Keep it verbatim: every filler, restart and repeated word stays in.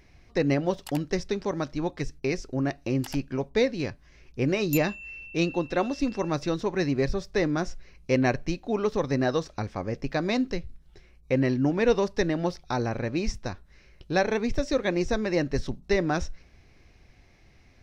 tenemos un texto informativo que es, es una enciclopedia. En ella encontramos información sobre diversos temas en artículos ordenados alfabéticamente. En el número dos tenemos a la revista. La revista se organiza mediante subtemas